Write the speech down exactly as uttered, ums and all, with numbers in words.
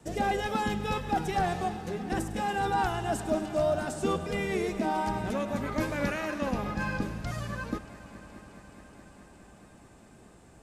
Ya llegó el compañero en las caravanas con toda su clica. Saludos para mi compa Berardo.